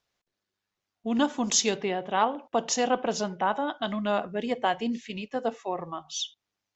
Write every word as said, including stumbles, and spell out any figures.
Una funció teatral pot ser representada en una varietat infinita de formes.